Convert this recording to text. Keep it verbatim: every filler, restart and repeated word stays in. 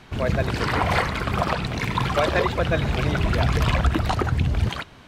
পঁয়তাল্লিশ পঁয়তাল্লিশ পঁয়তাল্লিশ মানে